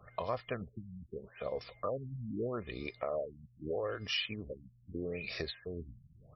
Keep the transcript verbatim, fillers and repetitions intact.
often finds himself unworthy of Lord Shiva doing his service.